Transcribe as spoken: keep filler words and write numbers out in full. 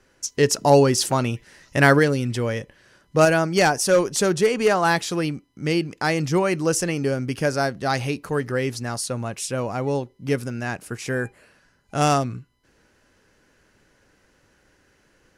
it's always funny, and I really enjoy it. But um, yeah, so so J B L actually made I enjoyed listening to him because I I hate Corey Graves now so much, so I will give them that for sure. Um,